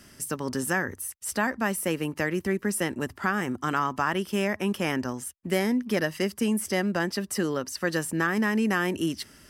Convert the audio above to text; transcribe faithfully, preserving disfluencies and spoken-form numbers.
desserts. Start by saving thirty-three percent with Prime on all body care and candles. Then get a fifteen stem bunch of tulips for just nine ninety-nine each.